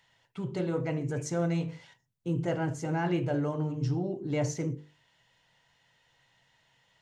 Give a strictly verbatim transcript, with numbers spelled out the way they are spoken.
tutte le organizzazioni internazionali dall'ONU in giù le ha sempre